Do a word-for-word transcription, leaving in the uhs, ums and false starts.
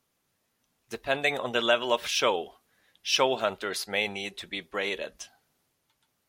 Depending on the level of show, show hunters may need to be braided.